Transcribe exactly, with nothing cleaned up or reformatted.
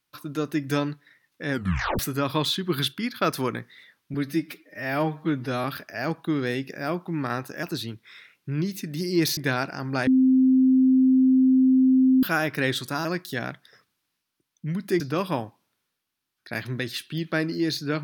dat ik dan uh, de dag al super gespierd gaat worden. Moet ik elke dag, elke week, elke maand laten zien. Niet die eerste daaraan blijven. Ga ik resultaat elk jaar. Moet ik de dag al. Ik krijg een beetje spierpijn de eerste dag.